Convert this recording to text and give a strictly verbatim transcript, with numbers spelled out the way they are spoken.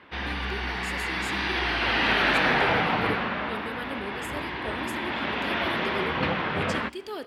Building ଆସୋସିଏସନରେ management meeting ଆଗରୁ ଅନ୍ୟମାନେ ମୋ ବିଷୟରେ କ'ଣ ସବୁ ଭାବୁଥାଇପାରନ୍ତି ବୋଲି ମୁଁ ଚିନ୍ତିତ ଅଛି।